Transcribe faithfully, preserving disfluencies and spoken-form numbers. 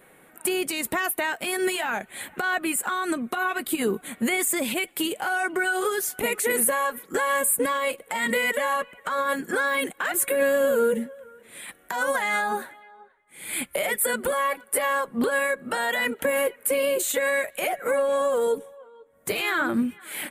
D J's passed out in the yard, Bobby's on the barbecue, this a hickey or bruise. Pictures of last night ended up online, I'm screwed. Oh well, it's a blacked out blur, but I'm pretty sure it ruled. Damn,